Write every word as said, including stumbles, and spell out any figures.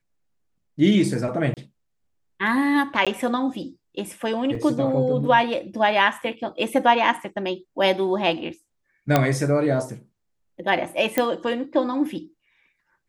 Isso, exatamente. Ah, tá. Esse eu não vi. Esse foi o único Esse tá do, do, faltando. Ari, do Ari Aster. Que eu- esse é do Ari Aster também. Ou é do Eggers? Não, esse é do Ari Aster. É do Ari Aster. Esse eu- foi o único que eu não vi.